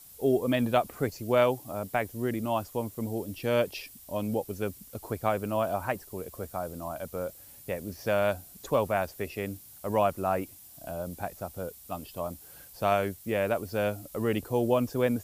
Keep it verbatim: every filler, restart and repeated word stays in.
Autumn ended up pretty well. Uh, bagged a really nice one from Horton Church on what was a, a quick overnight. I hate to call it a quick overnighter, but yeah, it was uh, twelve hours fishing, arrived late, um, packed up at lunchtime. So yeah, that was a, a really cool one to end the